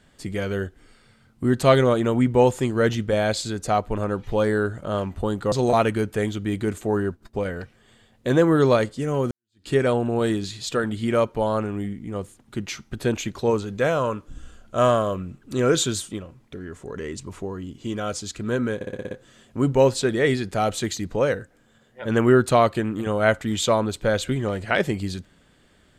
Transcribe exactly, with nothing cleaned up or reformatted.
together. We were talking about, you know, we both think Reggie Bass is a top one hundred player, um, point guard. There's a lot of good things, would be a good four-year player. And then we were like, you know, the kid Illinois is starting to heat up on, and we, you know, could tr- potentially close it down. Um, you know, this was, you know, three or four days before he, he announced his commitment. And we both said, yeah, he's a top sixty player. Yep. And then we were talking, you know, after you saw him this past week, you're like, I think he's a